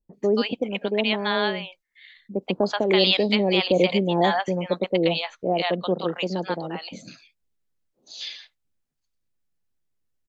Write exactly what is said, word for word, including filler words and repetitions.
Tú Tú dijiste que dijiste no que no querías querías nada nada de, de, de de cosas cosas calientes, calientes, ni ni aliceres, ni ni nada, nada, sino que sino te que te querías querías quedar quedar con con tus tus rizos rizos naturales. naturales.